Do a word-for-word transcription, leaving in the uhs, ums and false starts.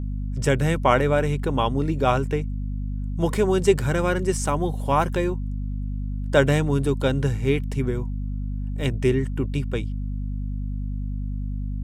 जॾहिं पाड़े वारे हिक मामूली ॻाल्हि ते मूंखे मुंहिंजे घर वारनि जे साम्हूं ख़ुवारु कयो, तॾहिं मुंहिंजो कंधु हेठि थी वियो ऐं दिलि टुटी पेई।